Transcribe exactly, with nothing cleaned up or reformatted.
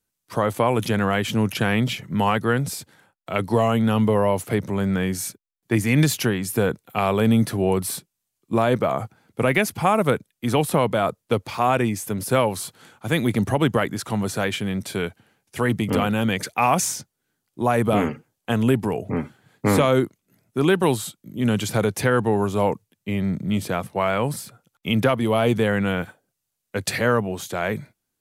profile, a generational change, migrants, a growing number of people in these these industries that are leaning towards Labor. But I guess part of it is also about the parties themselves. I think we can probably break this conversation into three big mm. dynamics: us, Labor, mm. and Liberal. Mm. Mm. So the Liberals, you know, just had a terrible result in New South Wales. In W A, they're in a, a terrible state.